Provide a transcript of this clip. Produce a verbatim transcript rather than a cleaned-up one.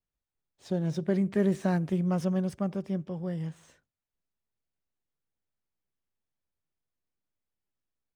Suena súper interesante. ¿Y más o menos cuánto tiempo juegas?